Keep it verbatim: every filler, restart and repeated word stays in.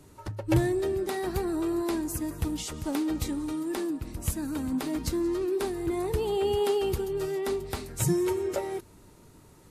മന്ദഹാസപുഷ്പം ചൂടും സാന്ദ്രചുംബനമേകും സുന്ദര